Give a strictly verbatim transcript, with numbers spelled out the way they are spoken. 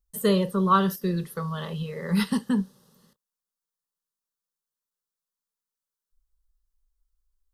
say it's a lot of food from what I hear.